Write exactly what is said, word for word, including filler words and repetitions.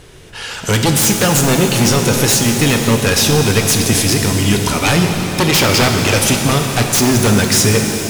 Un guide super dynamique visant à faciliter l'implantation de l'activité physique en milieu de travail, téléchargeable gratuitement, Actis donne accès